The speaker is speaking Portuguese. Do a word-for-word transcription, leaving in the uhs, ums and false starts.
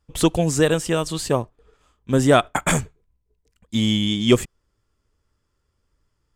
pessoa com zero ansiedade social. Mas já. Yeah. e, e eu